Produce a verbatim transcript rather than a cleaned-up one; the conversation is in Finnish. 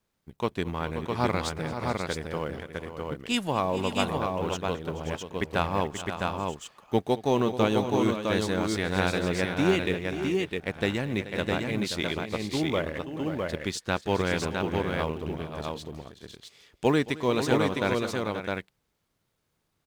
kotimainen harrastaja, harrastajatoimi. Kiva olla välillä, jos pitää hauskaa. Kun kokoonnutaan jonkun yhteisen asian äärelle ja tiedetään, että jännittävä ensi-ilta tulee, se pistää poreilun automaattisesti. Poliitikoilla seuraava tärkeä.